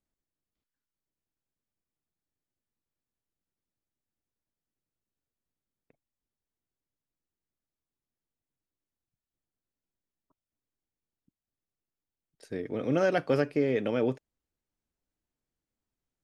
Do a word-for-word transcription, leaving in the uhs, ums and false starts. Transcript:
Sí, una una de las cosas que no me gusta